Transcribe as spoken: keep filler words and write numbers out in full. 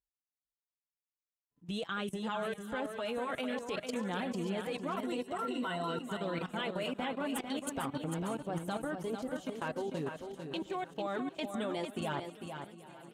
The Eisenhower Expressway or Interstate two ninety is a roughly thirty-mile auxiliary highway that runs eastbound from the northwest suburbs into the Chicago Loop. In short form, it's known as the I.